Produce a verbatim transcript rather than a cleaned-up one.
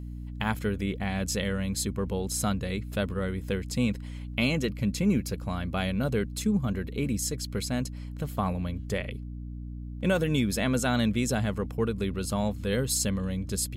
After the ads airing Super Bowl Sunday, February thirteenth, and it continued to climb by another two hundred eighty-six percent the following day. In other news, Amazon and Visa have reportedly resolved their simmering dispute.